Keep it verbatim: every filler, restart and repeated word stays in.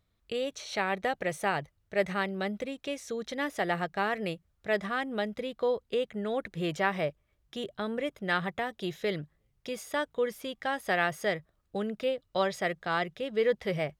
H Sharda प्रसाद, प्रधानमंत्री के सूचना सलाहकार ने, प्रधानमंत्री को एक नोट भेजा है, कि अमृत नाहटा की फ़िल्म, किस्सा कुर्सी का सरासर, उनके और सरकार के विरुद्ध है.